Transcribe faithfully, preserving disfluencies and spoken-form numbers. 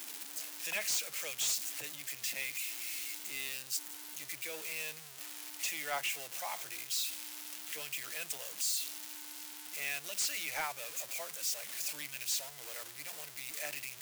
The next approach that you can take is you could go in to your actual properties, go into your envelopes, and let's say you have a, a part that's like three minutes long or whatever. You don't want to be editing